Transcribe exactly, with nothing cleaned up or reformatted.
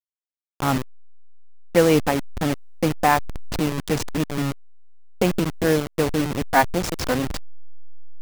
Um, really, if I kind of think back to just even thinking through building a practice, starting